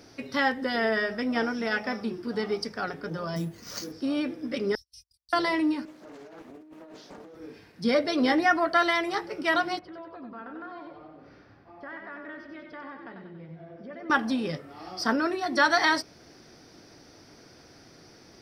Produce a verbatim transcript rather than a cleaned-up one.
ਇੱਥੇ ਬਈਆਂ ਨੂੰ ਲਿਆ ਕੇ ਡੀਪੂ ਦੇ ਵਿੱਚ ਕਣਕ ਦਵਾਈ ਕੀ ਬਈਆਂ ਲੈਣੀਆਂ ਜੇ ਬਈਆਂ ਦੀਆਂ ਵੋਟਾਂ ਲੈਣੀਆਂ ਤੇ ਗਿਆਰਾਂ ਵਿੱਚ ਲੋਕ ਵੜਨਾ ਇਹ ਚਾਹੇ ਕਾਂਗਰਸੀ ਹੈ ਚਾਹੇ ਅਕਾਲੀ ਹੈ ਜਿਹੜੇ ਮਰਜ਼ੀ ਹੈ ਸਾਨੂੰ ਨਹੀਂ ਜ਼ਿਆਦਾ